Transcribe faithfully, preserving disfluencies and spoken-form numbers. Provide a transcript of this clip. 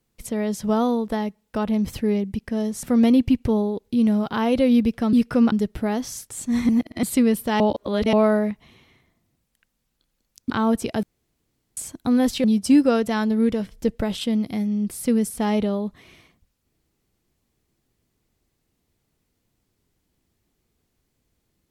as well that got him through it, because for many people, you know, either you become you become depressed and suicidal, or out the other. Unless you do go down the route of depression and suicidal,